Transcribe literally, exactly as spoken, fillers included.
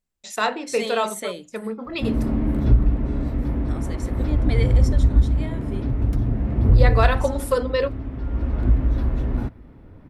sabe? Peitoral Sim, do sei. Prost é muito bonito. Nossa, deve ser bonito, mas esse eu acho que eu não cheguei a ver. E agora, como fã número